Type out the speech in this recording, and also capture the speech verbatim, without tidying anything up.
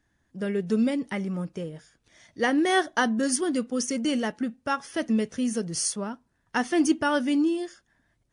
dans le domaine alimentaire. La mère a besoin de posséder la plus parfaite maîtrise de soi afin d'y parvenir.